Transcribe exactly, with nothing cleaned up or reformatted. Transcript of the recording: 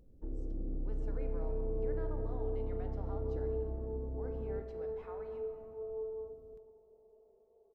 With Cerebral, you're not alone in your mental health journey. We're here to empower you